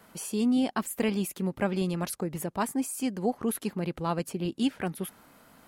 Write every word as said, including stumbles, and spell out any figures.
В Сении австралийским управлением морской безопасности двух русских мореплавателей и французских